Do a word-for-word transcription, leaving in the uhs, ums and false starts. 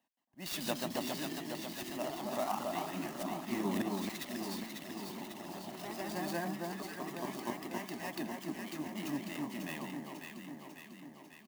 Wist je dat dat dat dat dat dat